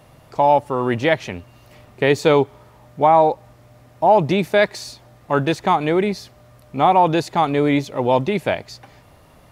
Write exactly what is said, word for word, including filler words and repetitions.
call for a rejection. Okay, so while all defects are discontinuities, not all discontinuities are well defects.